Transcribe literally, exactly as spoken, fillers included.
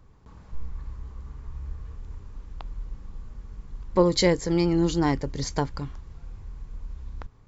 получается мне не нужна эта приставка